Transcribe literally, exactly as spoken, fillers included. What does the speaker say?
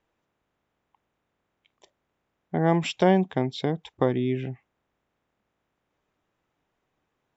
рамштайн концерт в париже